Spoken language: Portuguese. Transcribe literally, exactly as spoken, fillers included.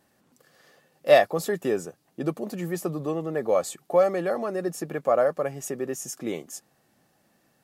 É, com certeza. E do ponto de vista do dono do negócio, qual é a melhor maneira de se preparar para receber esses clientes?